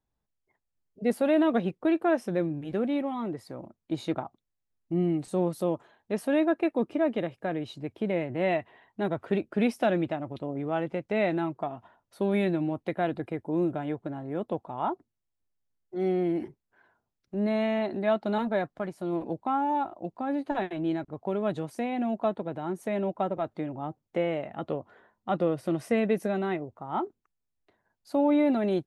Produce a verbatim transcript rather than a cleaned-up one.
で、それなんかひっくり返すとでも緑色なんですよ、石が。うん、そうそう。で、それが結構キラキラ光る石で綺麗で、なんかクリ、クリスタルみたいなことを言われてて、なんかそういうの持って帰ると結構運が良くなるよとか。うん。ねえ。で、あとなんかやっぱりその丘、丘自体になんかこれは女性の丘とか男性の丘とかっていうのがあって、あと、あとその性別がない丘そういうのに行っ